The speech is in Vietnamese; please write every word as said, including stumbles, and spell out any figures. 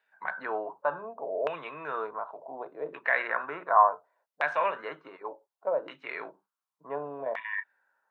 Mặc dù tính của những người mà phục vụ vị với cây thì ông biết rồi, đa số là dễ chịu, rất là dễ chịu, nhưng mà